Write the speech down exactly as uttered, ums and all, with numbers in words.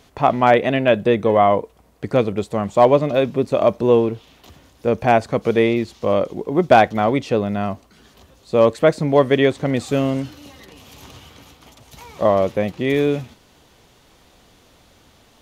my internet did go out because of the storm, so I wasn't able to upload the past couple of days, but we're back now. We chilling now, so expect some more videos coming soon. Oh, thank you.